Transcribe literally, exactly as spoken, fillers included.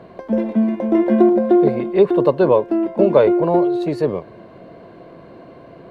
F と例えば今回この シーセブン